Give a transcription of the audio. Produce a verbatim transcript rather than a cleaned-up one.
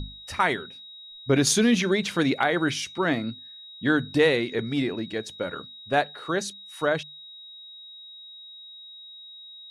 tired. But as soon as you reach for the Irish Spring, your day immediately gets better. That crisp, fresh